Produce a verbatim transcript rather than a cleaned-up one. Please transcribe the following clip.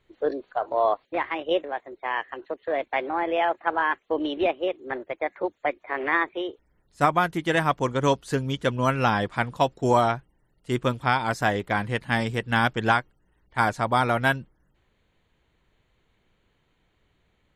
เพิ่นก็บ่อยากให้เฮ็ดว่าซั่นซะคันชดเชยไปน้อยแล้วถ้าว่าบ่มีเวียเฮ็ดมันก็จะทุบไปทางหน้าสิชาวบ้านที่จะได้รับผลกระทบซึ่งมีจํานวนหลายพันครอบครัวที่เพิ่งพาอาศัยการเฮ็ดไร่เฮ็ดนาเป็นหลักถ้าชาวบ้านเหล่านั้น